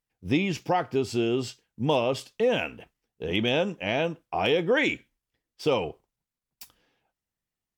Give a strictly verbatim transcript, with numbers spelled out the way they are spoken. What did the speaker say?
These practices must end. Amen, and I agree. So,